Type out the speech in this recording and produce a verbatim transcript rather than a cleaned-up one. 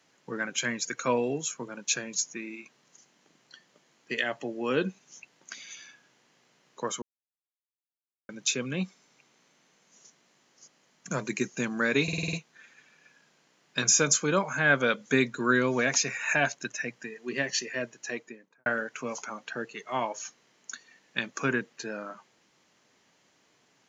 We're going to change the coals. We're going to change the the apple wood. Of course, we're in the chimney uh, to get them ready. And since we don't have a big grill, we actually have to take the we actually had to take the entire twelve pound turkey off and put it uh,